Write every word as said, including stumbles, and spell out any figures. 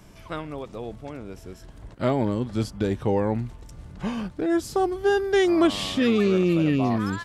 I don't know what the whole point of this is. I don't know, just decorum. There's some vending uh, machines.